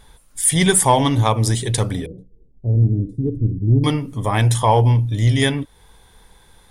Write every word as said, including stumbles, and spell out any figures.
Viele Formen haben sich etabliert, ornamentiert mit Blumen, Weintrauben, Lilien